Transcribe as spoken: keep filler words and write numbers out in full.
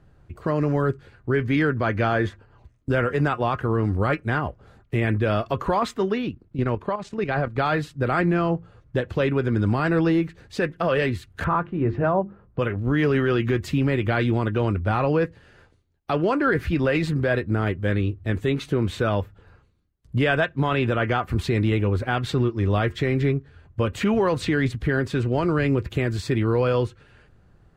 Cronenworth, revered by guys that are in that locker room right now. And uh, across the league, you know, across the league, I have guys that I know that played with him in the minor leagues, said, oh, yeah, he's cocky as hell, but a really, really good teammate, a guy you want to go into battle with. I wonder if he lays in bed at night, Benny, and thinks to himself, yeah, that money that I got from San Diego was absolutely life-changing, but two World Series appearances, one ring with the Kansas City Royals,